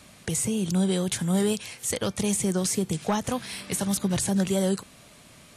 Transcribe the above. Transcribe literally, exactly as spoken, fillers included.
P C, el nueve ocho nueve, cero uno tres, dos siete cuatro. Estamos conversando el día de hoy